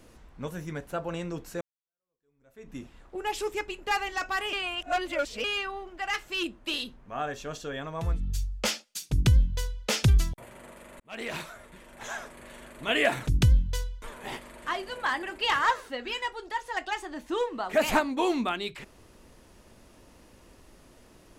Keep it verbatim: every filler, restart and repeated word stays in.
No sé si me está poniendo usted un graffiti. Una sucia pintada en la pared. No, yo sé, un graffiti. Vale, Xoxo, ya nos vamos en... María. María. Ay, Domán, ¿pero qué hace? Viene a apuntarse a la clase de zumba. ¿Qué zambumba, Nick?